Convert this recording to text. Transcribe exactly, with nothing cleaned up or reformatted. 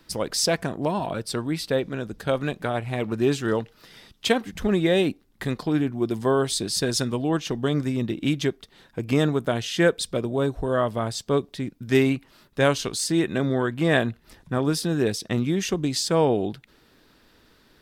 It's like second law. It's a restatement of the covenant God had with Israel. Chapter twenty-eight concluded with a verse that says, "And the Lord shall bring thee into Egypt again with thy ships by the way whereof I spoke to thee. Thou shalt see it no more again." Now listen to this. "And you shall be sold